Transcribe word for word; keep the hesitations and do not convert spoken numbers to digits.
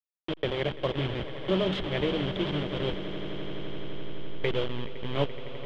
te alegras por mí. Yo no, me alegro muchísimo por vos. Pero no